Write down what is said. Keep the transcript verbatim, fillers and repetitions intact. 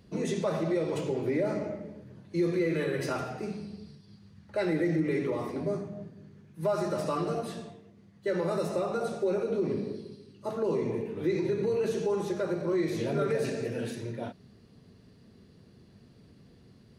Υπάρχει μια ομοσπονδία η οποία είναι ανεξάρτητη, κάνει regulate το άθλημα, βάζει τα standards και με αυτά τα standards πορεύονται όλοι. Απλό είναι. Δεν, δεν μπορεί να σηκώνει σε κάθε πρωί εσύ να λες.